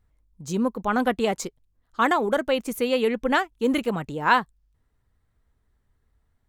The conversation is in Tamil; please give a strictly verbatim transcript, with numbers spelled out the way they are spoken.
ஜிம்முக்கு பணம் கட்டியாச்சு, ஆனா உடற்பயிற்சி செய்ய எழுப்புனா எந்திரிக்க மாட்டியா?